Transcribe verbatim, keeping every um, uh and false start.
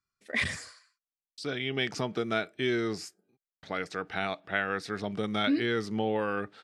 So you make something that is plaster pa- Paris or something that mm-hmm. is more